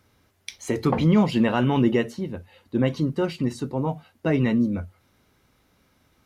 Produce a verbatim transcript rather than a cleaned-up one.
Cette opinion généralement négative de Mackintosh n'est cependant pas unanime.